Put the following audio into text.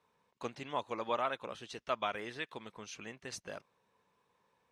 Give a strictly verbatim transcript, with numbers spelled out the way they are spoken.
Continuò a collaborare con la società barese come consulente esterno.